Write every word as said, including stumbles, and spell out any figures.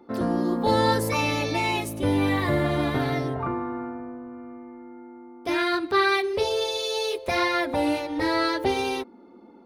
Tu voz celestial, campanita de nave.